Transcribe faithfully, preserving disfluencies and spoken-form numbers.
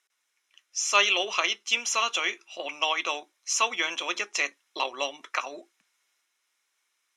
細佬喺尖沙咀河內道收養咗一隻流浪狗